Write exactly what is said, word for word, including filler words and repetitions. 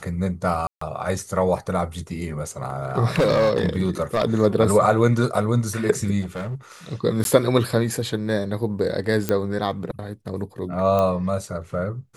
ان انت عايز تروح تلعب جي تي اي مثلا على على اه يعني الكمبيوتر ف- بعد على الو- المدرسة على الويندوز على الويندوز الاكس بي، فاهم؟ كنا بنستنى يوم الخميس عشان نا- ناخد اجازة ونلعب براحتنا ونخرج. اه مثلا، فاهم.